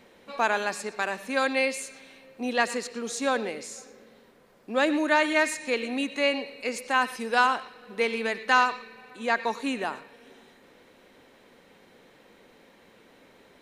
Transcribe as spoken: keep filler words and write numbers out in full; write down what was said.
para las separaciones ni las exclusiones. No hay murallas que limiten esta ciudad de libertad y acogida.